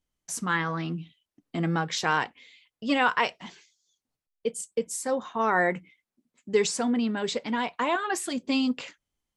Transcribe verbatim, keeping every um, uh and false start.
smiling in a mugshot. You know, I, it's, it's so hard. There's so many emotions. And I, I honestly think